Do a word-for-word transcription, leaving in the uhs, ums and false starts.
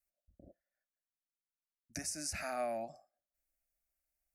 This is how